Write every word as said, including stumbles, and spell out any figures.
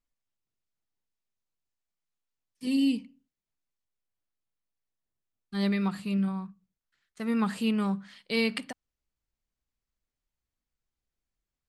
Sí. No, ya me imagino. Ya me imagino. Eh, ¿qué